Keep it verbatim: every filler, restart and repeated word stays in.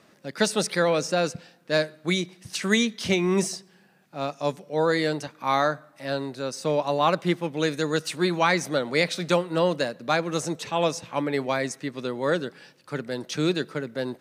A Christmas carol, it says that we three kings uh, of Orient are, and uh, so a lot of people believe there were three wise men. We actually don't know that. The Bible doesn't tell us how many wise people there were. There could have been two, there could have been